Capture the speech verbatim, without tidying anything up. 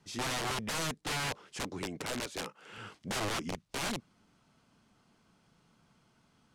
仕上げ冷凍食品買いますやん。でもいっぱい